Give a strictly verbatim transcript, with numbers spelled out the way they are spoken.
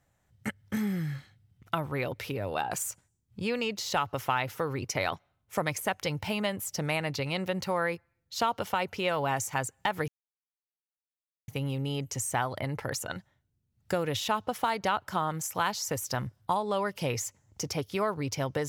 A real P O S. You need Shopify for retail. From accepting payments to managing inventory, Shopify P O S has everything you need to sell in person. Go to shopify.com slash system, all lowercase, to take your retail business